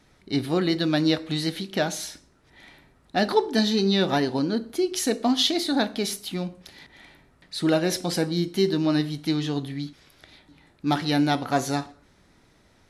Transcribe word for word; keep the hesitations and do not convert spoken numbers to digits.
et voler de manière plus efficace. Un groupe d'ingénieurs aéronautiques s'est penché sur la question, sous la responsabilité de mon invité aujourd'hui, Mariana Braza.